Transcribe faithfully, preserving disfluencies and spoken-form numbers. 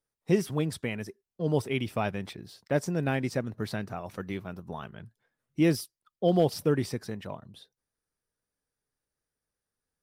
his wingspan is almost eighty-five inches. That's in the ninety-seventh percentile for defensive linemen. He has almost thirty-six inch arms.